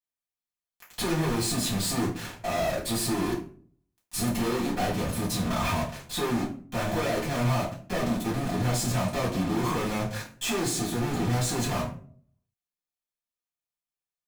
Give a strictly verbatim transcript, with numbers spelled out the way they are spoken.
最后的事情是呃，就是直跌了一百点附近嘛，哈，所以反过来看的话，到底昨天股票市场到底如何呢？确实，昨天股票市场